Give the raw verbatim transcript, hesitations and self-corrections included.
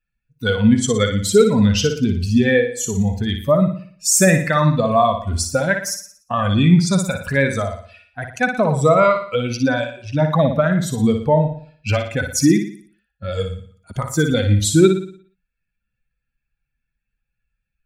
Euh, on est sur la Rive-Sud, on achète le billet sur mon téléphone, cinquante dollars plus taxes, en ligne, ça c'est à treize heures. À quatorze heures, euh, je, la, je l'accompagne sur le pont Jacques-Cartier, euh, à partir de la Rive-Sud.